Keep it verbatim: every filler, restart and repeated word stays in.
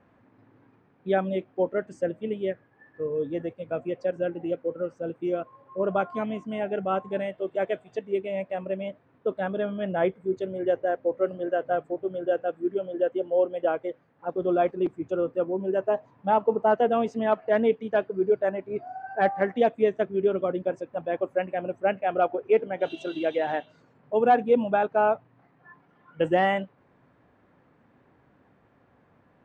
ये हमने एक पोर्ट्रेट सेल्फ़ी ली है, तो ये देखें काफ़ी अच्छा रिज़ल्ट दिया पोर्ट्रेट सेल्फ़ी का। और बाकी हम इसमें अगर बात करें तो क्या क्या फ़ीचर दिए गए हैं कैमरे में, तो कैमरे में नाइट फीचर मिल जाता है, पोर्ट्रेट मिल जाता है, फ़ोटो मिल जाता है, वीडियो मिल जाती है, मोर में जाके आपको जो लाइटली फीचर होते हैं वो मिल जाता है। मैं आपको बताता जाऊँ, इसमें आप टेन एटी तक video ten eighty eight thirty F P S तक वीडियो रिकॉर्डिंग कर सकते हैं। बैक और फ्रंट कैमरे, फ्रंट कैमरा आपको एट मेगा पिक्सल दिया गया है। ओवरऑल ये मोबाइल का डिज़ाइन